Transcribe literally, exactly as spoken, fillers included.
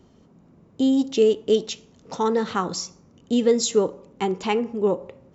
E J H Corner House Evans Road and Tank Road